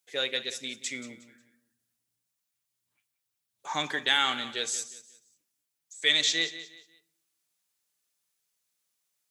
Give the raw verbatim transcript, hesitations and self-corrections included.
I feel like I just need to hunker down and just finish it